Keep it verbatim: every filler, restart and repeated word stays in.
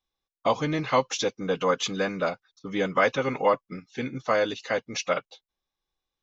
Auch in den Hauptstädten der deutschen Länder sowie an weiteren Orten finden Feierlichkeiten statt.